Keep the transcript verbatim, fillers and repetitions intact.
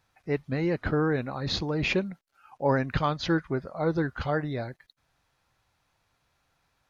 It may occur in isolation or in concert with other cardiac.